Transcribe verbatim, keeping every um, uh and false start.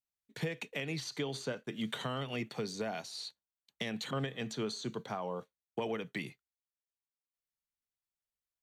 pick any skill set that you currently possess and turn it into a superpower, what would it be?